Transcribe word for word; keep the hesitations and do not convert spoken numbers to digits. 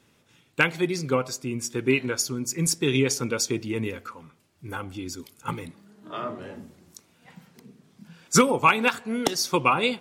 Danke für diesen Gottesdienst. Wir beten, dass du uns inspirierst und dass wir dir näher kommen. Im Namen Jesu. Amen. Amen. So, Weihnachten ist vorbei.